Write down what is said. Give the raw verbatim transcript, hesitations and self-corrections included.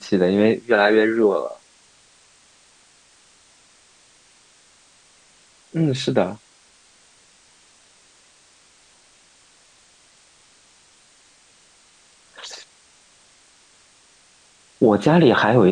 气的，因为越来越热了。嗯，是的。我家里还有一